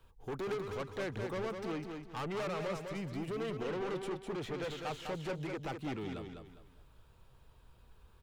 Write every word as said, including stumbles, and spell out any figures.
হোটেলের ঘরটায় ঢোকা মাত্রই আমি আর আমার স্ত্রী দুজনেই বড় বড় চোখ করে সেটা সাজসজ্জার দিকে তাকিয়ে রইলাম।